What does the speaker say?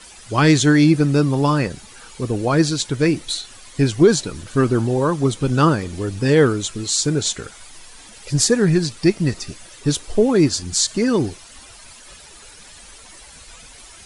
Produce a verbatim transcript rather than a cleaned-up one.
wiser even than the lion, or the wisest of apes. His wisdom, furthermore, was benign where theirs was sinister. Consider his dignity, his poise and skill.